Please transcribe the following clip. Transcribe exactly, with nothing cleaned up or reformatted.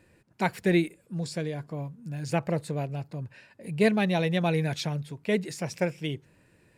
tak vtedy museli ako zapracovať na tom. Germáni ale nemali na šancu. Keď sa stretli